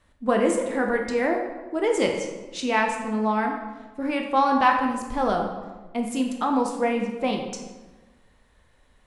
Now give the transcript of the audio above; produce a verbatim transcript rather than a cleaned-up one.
"What is it, Herbert dear? What is it?" she asked in alarm, for he had fallen back on his pillow and seemed almost ready to faint.